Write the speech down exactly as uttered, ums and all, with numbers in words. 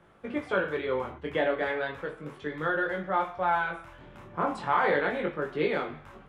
The Kickstarter video one. The Ghetto Gangland Christmas Tree Murder improv class. I'm tired, I need a per diem.